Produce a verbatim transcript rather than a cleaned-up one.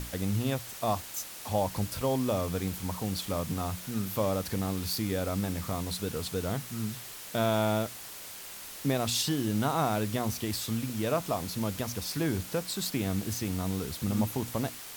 lägenhet att ha kontroll över informationsflödena mm. för att kunna analysera människan och så vidare och så vidare. Mm. Uh, medan Kina är ett ganska isolerat land som har ett ganska slutet system i sin analys, men mm. de har fortfarande